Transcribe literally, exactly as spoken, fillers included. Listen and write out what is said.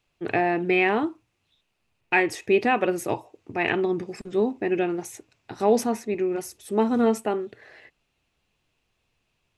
äh, mehr als später, aber das ist auch bei anderen Berufen so. Wenn du dann das raus hast, wie du das zu machen hast, dann